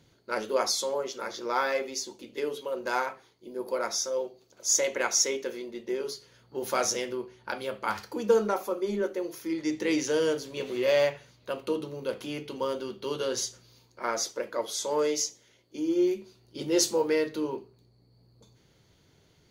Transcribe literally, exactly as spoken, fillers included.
nas doações, nas lives, o que Deus mandar, e meu coração sempre aceita vindo de Deus, vou fazendo a minha parte. Cuidando da família, tenho um filho de três anos, minha mulher, estamos todo mundo aqui tomando todas as precauções, e, e nesse momento